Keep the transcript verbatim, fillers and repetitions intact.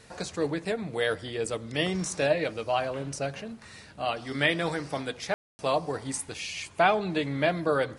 orchestra with him, where he is a mainstay of the violin section. Uh, you may know him from the Czech Club, where he's the founding member and